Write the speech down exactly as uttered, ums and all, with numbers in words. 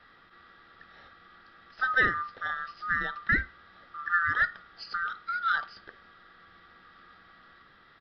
Семейство Светы говорит все иначе.